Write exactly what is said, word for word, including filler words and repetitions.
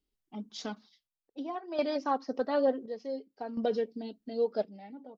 अच्छा। यार मेरे हिसाब से पता है, अगर जैसे कम बजट में अपने को करना है ना, तो